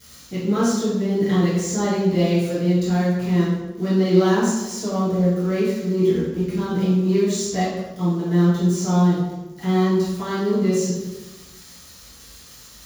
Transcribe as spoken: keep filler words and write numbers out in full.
It must have been an exciting day for the entire camp when they last saw their great leader become a mere speck on the mountainside and finally disappear.